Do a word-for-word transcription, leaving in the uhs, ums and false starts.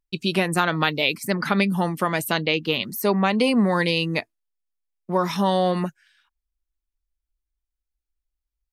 weekends on a Monday because I'm coming home from a Sunday game. So Monday morning, we're home.